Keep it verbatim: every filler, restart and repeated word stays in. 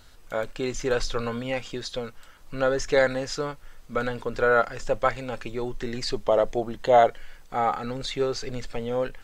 uh, quiere decir Astronomía Houston. Una vez que hagan eso, van a encontrar a esta página que yo utilizo para publicar uh, anuncios en español